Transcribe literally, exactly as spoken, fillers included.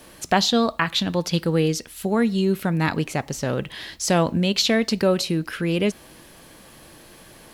special actionable takeaways for you from that week's episode. So make sure to go to creative